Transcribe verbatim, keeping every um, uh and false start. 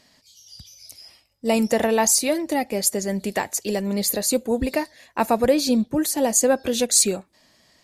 La interrelació entre aquestes entitats i l'administració pública afavoreix i impulsa la seva projecció.